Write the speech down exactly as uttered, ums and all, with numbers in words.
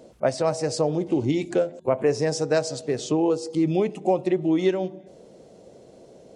Vai ser uma sessão muito rica, com a presença dessas pessoas que muito contribuíram